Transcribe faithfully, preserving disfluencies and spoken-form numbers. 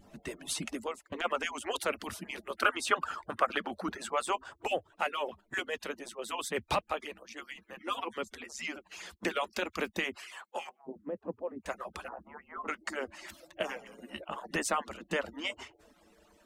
Le thème musique de Wolfgang Amadeus Mozart pour finir notre émission. On parlait beaucoup des oiseaux. Bon, alors, le maître des oiseaux, c'est Papageno. J'ai eu un énorme plaisir de l'interpréter au Metropolitan Opera à New York euh, en décembre dernier.